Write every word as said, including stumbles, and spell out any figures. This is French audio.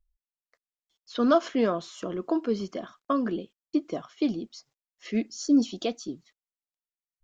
Son influence sur le compositeur anglais Peter Phillips fut significative.